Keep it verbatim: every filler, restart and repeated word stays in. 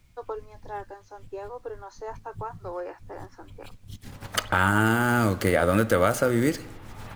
por mientras acá en Santiago, pero no sé hasta cuándo voy a estar en Santiago. Ah, ok. ¿A dónde te vas a vivir?